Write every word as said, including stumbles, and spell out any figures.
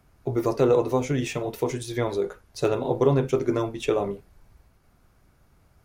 "Obywatele odważyli się utworzyć związek, celem obrony przed gnębicielami."